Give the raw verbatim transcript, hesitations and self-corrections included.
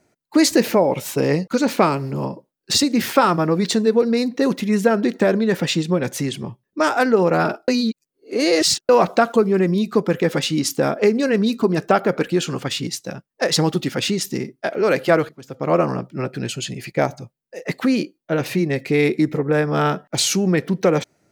Queste forze cosa fanno? Si diffamano vicendevolmente utilizzando i termini fascismo e nazismo. Ma allora, io attacco il mio nemico perché è fascista e il mio nemico mi attacca perché io sono fascista. Eh, siamo tutti fascisti. Eh, allora è chiaro che questa parola non ha, non ha più nessun significato. È qui alla fine che il problema assume tutta la